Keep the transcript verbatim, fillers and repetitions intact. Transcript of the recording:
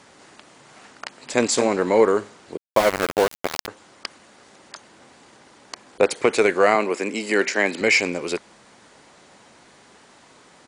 ten cylinder motor with five hundred horsepower. That's put to the ground with an E-gear transmission that was a